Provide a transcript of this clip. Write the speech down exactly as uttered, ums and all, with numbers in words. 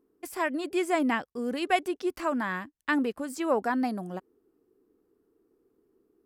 बे शार्टनि डिजाइनआ ओरैबादि गिथावना, आं बेखौ जिउआव गान्नाय नंला।